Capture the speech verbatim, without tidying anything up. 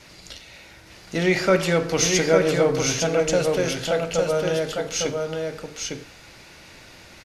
Jeżeli chodzi o postrzeganie Wałbrzycha, często jest traktowane jako przykład.